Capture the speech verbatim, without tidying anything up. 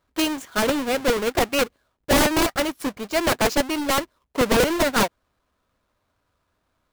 Kings हांणी हे भोंवडे खातीर पोरणे आनी चुकीचे नकाशे दिल्ल्यान खुबळिल्लें हांव.